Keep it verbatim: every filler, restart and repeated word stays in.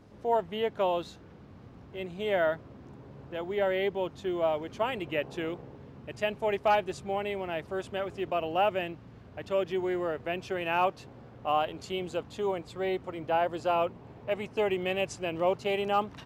four vehicles in here that we are able to, uh, we're trying to get to. At ten forty-five this morning, when I first met with you about eleven, I told you we were venturing out uh, in teams of two and three, putting divers out every thirty minutes and then rotating them.